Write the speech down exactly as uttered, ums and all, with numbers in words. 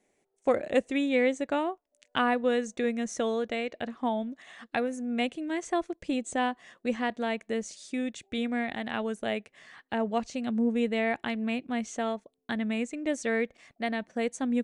For uh, three years ago, I was doing a solo date at home. I was making myself a pizza. We had like this huge beamer and I was like uh, watching a movie there. I made myself an amazing dessert. Then I played some